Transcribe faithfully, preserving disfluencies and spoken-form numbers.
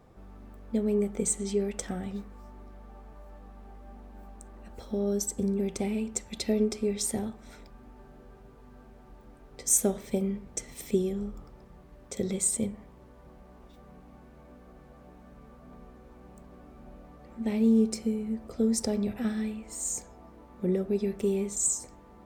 knowing that this is your time. A pause in your day to return to yourself, to soften, to feel, to listen. Inviting you to close down your eyes or lower your gaze